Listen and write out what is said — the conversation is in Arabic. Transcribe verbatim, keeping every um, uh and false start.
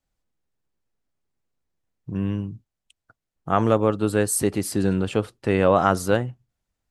امم عاملة برضو زي السيتي السيزون ده، شفت هي واقعة ازاي.